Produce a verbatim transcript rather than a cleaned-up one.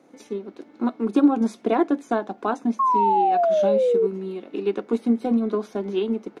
Вот, где можно спрятаться от опасности окружающего мира. Или, допустим, тебе не удался день, и ты